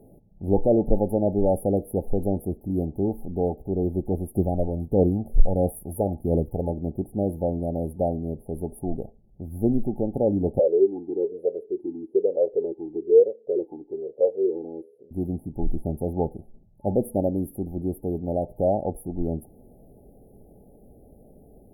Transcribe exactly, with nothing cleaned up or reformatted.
W lokalu prowadzona była selekcja wchodzących klientów, do której wykorzystywano monitoring oraz zamki elektromagnetyczne zwalniane zdalnie przez obsługę. W wyniku kontroli lokalu mundurowi zabezpieczyli siedem automatów do gier, telefon komórkowy oraz dziewięć i pół tysiąca złotych. Obecna na miejscu dwudziestojednolatka, obsługując